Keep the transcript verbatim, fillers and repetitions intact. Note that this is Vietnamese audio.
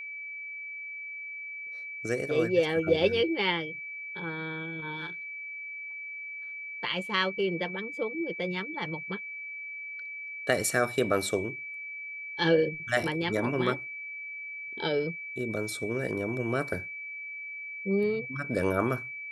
Dễ Chị thôi. giờ dễ nhất nè. À, tại sao khi người ta bắn súng người ta nhắm lại một mắt? Tại sao khi bắn súng Ừ, lại mà nhắm nhắm một một mắt. mắt? Ừ. Khi bắn súng lại nhắm một mắt à? Ừ. Mắt để ngắm à?